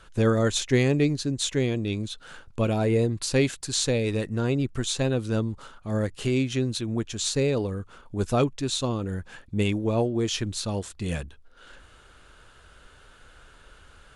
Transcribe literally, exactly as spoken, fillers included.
There are strandings and strandings, but I am safe to say that ninety percent of them are occasions in which a sailor, without dishonor, may well wish himself dead.